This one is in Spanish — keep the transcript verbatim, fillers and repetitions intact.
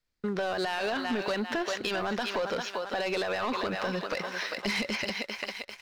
Cuando la hagas, me cuentas y me mandas fotos para que la veamos juntas después.